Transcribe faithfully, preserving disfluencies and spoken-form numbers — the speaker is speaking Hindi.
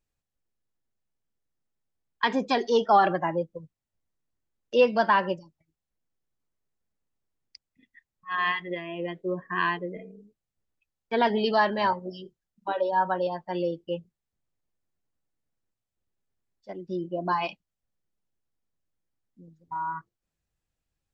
अच्छा चल एक और बता दे तू। एक बता के जा। हार जाएगा तू, हार जाएगा। चल अगली बार मैं आऊंगी बढ़िया बढ़िया सा लेके। चल ठीक है, बाय।